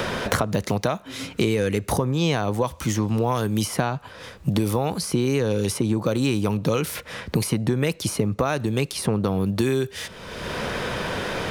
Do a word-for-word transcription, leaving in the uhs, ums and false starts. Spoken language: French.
Trap d'Atlanta. Et euh, les premiers à avoir plus ou moins mis ça devant, c'est, euh, c'est Yugari et Young Dolph. Donc c'est deux mecs qui s'aiment pas, deux mecs qui sont dans deux...